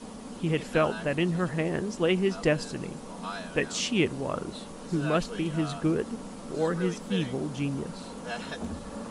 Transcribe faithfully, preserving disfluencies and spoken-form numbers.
He had felt that in her hands lay his destiny, that she it was who must be his good or his evil genius.